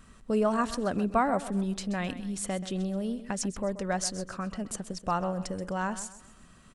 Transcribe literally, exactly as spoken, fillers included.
"Well, you'll have to let me borrow from you tonight," he said genially, as he poured the rest of the contents of his bottle into the glass.